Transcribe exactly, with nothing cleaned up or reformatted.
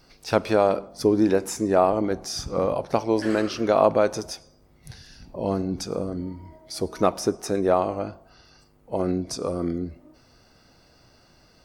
Ich habe ja so die letzten Jahre mit äh, obdachlosen Menschen gearbeitet und ähm, so knapp siebzehn Jahre. Und ähm,